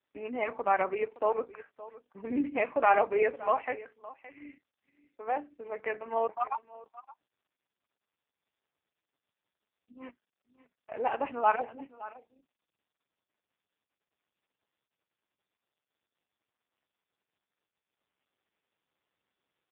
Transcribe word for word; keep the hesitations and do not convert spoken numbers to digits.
مين هياخد عربية سابق، مين هياخد عربية لاحق. بس فكان الموضوع لا ده احنا العربية